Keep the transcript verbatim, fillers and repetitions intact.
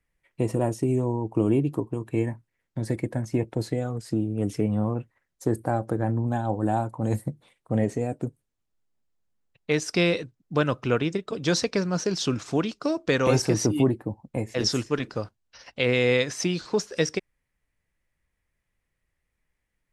Ese era ácido clorhídrico, creo que era. No sé qué tan cierto sea o si el señor se estaba pegando una volada con ese, con ese dato. Es que, bueno, clorhídrico, yo sé que es más el sulfúrico, pero es Eso, que el sí, sulfúrico, ese el es. sulfúrico. Eh, sí, justo, es que